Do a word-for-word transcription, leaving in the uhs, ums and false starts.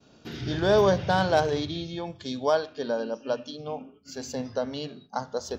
Y luego están las de iridium, que igual que la de la platino, sesenta mil hasta setenta